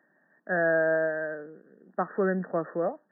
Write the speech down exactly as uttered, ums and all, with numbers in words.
euh, parfois même trois fois.